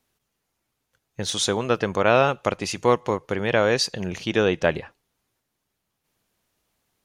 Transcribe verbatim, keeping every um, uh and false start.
En su segunda temporada participó por primera vez en el Giro de Italia.